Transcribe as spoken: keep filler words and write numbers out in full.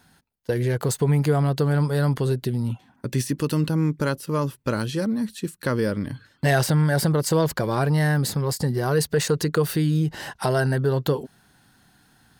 Takže jako vzpomínky mám na tom jenom, jenom pozitivní. A ty jsi potom tam pracoval v pražiarnách či v kaviarnách? Ne, já jsem, já jsem pracoval v kavárně, my jsme vlastně dělali specialty coffee, ale nebylo to